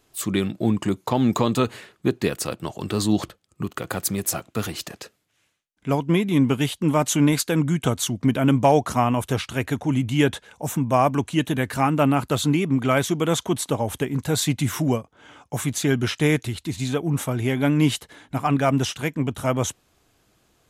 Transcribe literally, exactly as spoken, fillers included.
zu dem Unglück kommen konnte, wird derzeit noch untersucht. Ludger Kazmierzak berichtet. Laut Medienberichten war zunächst ein Güterzug mit einem Baukran auf der Strecke kollidiert. Offenbar blockierte der Kran danach das Nebengleis, über das kurz darauf der Intercity fuhr. Offiziell bestätigt ist dieser Unfallhergang nicht. Nach Angaben des Streckenbetreibers